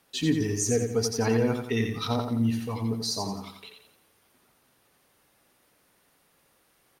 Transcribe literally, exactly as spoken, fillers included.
Le dessus des ailes postérieures est brun uniforme sans marques.